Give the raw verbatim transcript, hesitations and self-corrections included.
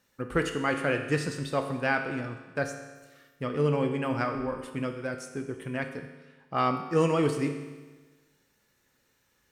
You know, Pritzker might try to distance himself from that, but you know, that's, you know, Illinois, we know how it works. We know that that's, that they're connected. Um, Illinois was the,